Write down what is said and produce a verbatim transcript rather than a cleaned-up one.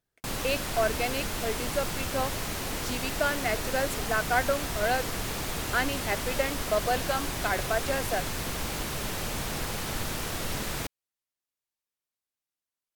एक ऑर्गेनिक हळदीचो पिठो, जिविका नॅचरल्स लाकाडोंग हळद आनी हॅपीडेंट बबल गम काडपाचे आसात.